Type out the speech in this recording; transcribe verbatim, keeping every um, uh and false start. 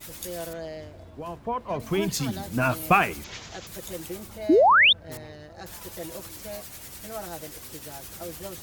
One part of twenty na five. أكفة البنت أكفة الأخت من وراء هذا الابتزاز أو زوجة